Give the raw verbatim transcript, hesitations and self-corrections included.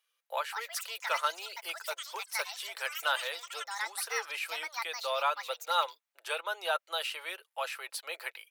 ऑशविट्ज की कहानी एक अद्भुत सच्ची घटना है जो दूसरे विश्व युद्ध के दौरान बदनाम जर्मन यातना शिविर ऑशविट्ज में घटी।